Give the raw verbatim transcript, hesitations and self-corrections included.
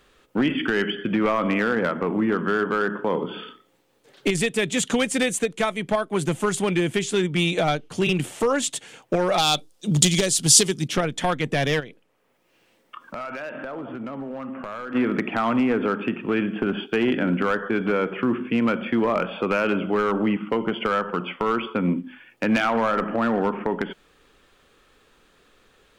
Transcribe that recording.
reef scrapes to do out in the area, but we are very, very close. Is it uh, just coincidence that Coffey Park was the first one to officially be uh, cleaned first, or uh, did you guys specifically try to target that area? Uh, that that was the number one priority of the county as articulated to the state and directed uh, through FEMA to us. So that is where we focused our efforts first, and, and now we're at a point where we're focused